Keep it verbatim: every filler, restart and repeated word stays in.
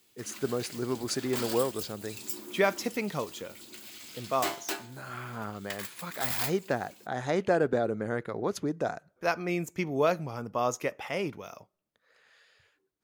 it's the most livable city in the world or something. Do you have tipping culture in bars? Nah, man. Fuck, I hate that. I hate that about America. What's with that? That means people working behind the bars get paid well.